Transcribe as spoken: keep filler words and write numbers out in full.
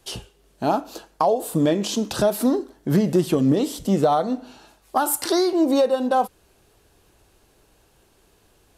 ja, auf Menschen treffen, wie dich und mich, die sagen, was kriegen wir denn da?